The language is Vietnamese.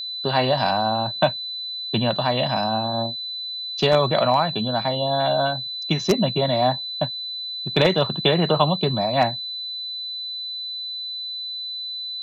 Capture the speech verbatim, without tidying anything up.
tôi hay á hả kiểu như là tôi hay á hả treo kẹo nó ấy, kiểu như là hay uh, skin ship này kia nè. Cái đấy tôi cái đấy thì tôi không có kiên nể nha.